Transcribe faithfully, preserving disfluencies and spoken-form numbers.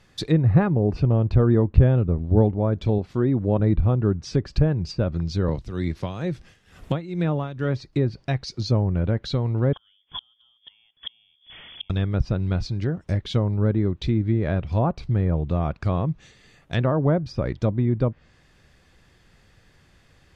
In Hamilton, Ontario, Canada. Worldwide toll-free, one eight hundred six one zero seven zero three five. My email address is xzone at xzoneradio on M S N Messenger, xzoneradiotv at hotmail dot com, and our website, w w w